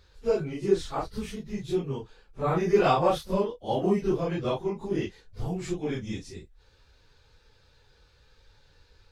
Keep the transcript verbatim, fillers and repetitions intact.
তার নিজের স্বার্থসিদ্ধির জন্য প্রাণীদের আবাসস্থল অবৈধভাবে দখল করে ধ্বংস করে দিয়েছে।